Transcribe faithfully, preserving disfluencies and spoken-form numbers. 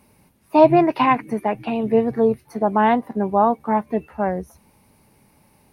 Saving the characters that came vividly to the mind from the well-crafted prose.